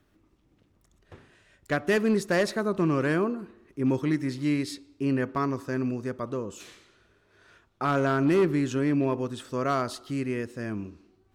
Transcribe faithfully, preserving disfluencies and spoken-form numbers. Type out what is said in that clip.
Κατέβηνη στα έσχατα των ωραίων, η μοχλή της γης είναι πάνω Θεέ μου διαπαντός. Αλλά ανέβη η ζωή μου από της φθοράς, Κύριε Θεέ μου.